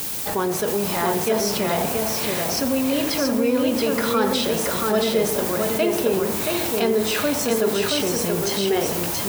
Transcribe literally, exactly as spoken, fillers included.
ones that we had yesterday. yesterday. So we need to so really need to be conscious really of what it is that we're thinking, that we're thinking and the choices and that we're choosing to make.